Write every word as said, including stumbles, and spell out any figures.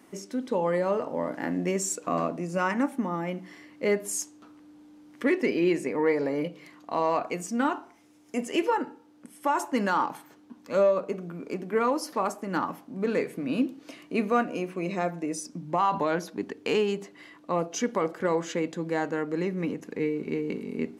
This tutorial or and this uh, design of mine, it's pretty easy, really. Uh, it's not, it's even fast enough. Uh, it, it grows fast enough, believe me. Even if we have these bubbles with eight uh, triple crochet together, believe me, it, it,